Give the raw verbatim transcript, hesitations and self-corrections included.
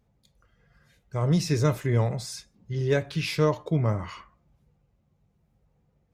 Parmi ses influences, il y a Kishore Kumar.